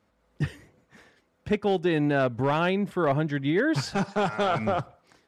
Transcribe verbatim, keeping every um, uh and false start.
Pickled in uh, brine for a hundred years. um,